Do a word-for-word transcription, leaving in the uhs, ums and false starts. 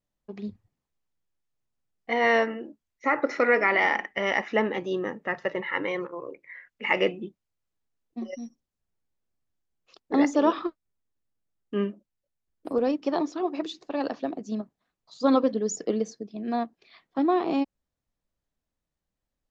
بيه. أم، ساعات بتفرج على آه، افلام قديمه بتاعت فاتن حمامه والحاجات دي. مهم. انا والافلام. صراحه مم. قريب كده، انا صراحه ما بحبش اتفرج على افلام قديمه، خصوصا الابيض والأس- والاسود. يعني انا فاهمه